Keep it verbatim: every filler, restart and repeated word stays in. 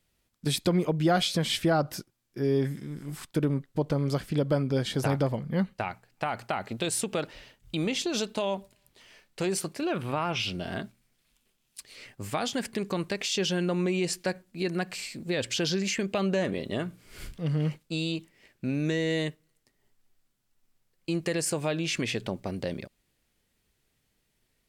To mi objaśnia świat, w którym potem za chwilę będę się tak, znajdował, nie? Tak, tak, tak. I to jest super. I myślę, że to, to jest o tyle ważne, ważne w tym kontekście, że no my jest tak jednak, wiesz, przeżyliśmy pandemię, nie? Mhm. I my interesowaliśmy się tą pandemią.